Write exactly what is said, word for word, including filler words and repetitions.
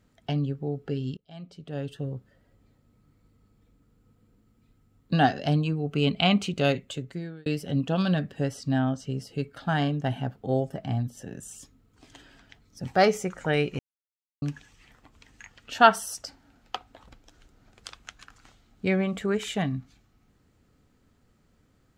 and you will be antidotal. No, and you will be an antidote to gurus and dominant personalities who claim they have all the answers. So basically, it's trust your intuition.